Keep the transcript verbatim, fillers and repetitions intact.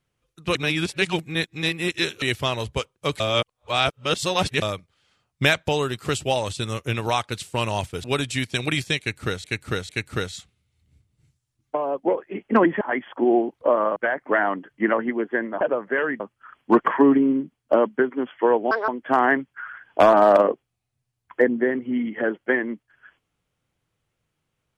finals, but okay. Uh, uh, Matt Bullard and Chris Wallace in the in the Rockets front office. What did you think? What do you think of Chris? Get Chris. Get Chris. Uh, well, you know, he's a high school uh, background. You know, he was in had a very recruiting uh, business for a long, long time, uh, and then he has been